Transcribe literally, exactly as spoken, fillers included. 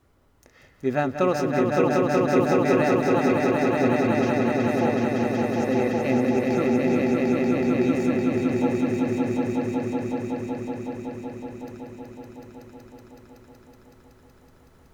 Vi väntar oss en del från